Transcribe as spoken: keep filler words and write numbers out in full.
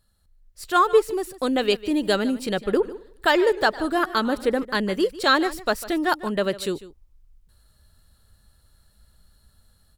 Strabismus ఉన్న వ్యక్తిని గమనించినప్పుడు, కళ్ళు తప్పుగా అమర్చడం అన్నది చాలా స్పష్టంగా ఉండవచ్చు.